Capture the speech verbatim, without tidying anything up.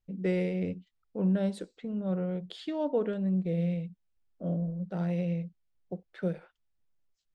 내 온라인 쇼핑몰을 키워보려는 게 어, 나의 목표야.